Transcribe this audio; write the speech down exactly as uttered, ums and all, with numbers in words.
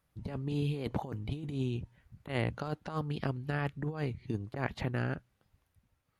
จะมีเหตุผลที่ดี แต่ก็ต้องมีอำนาจด้วยถึงจะชนะ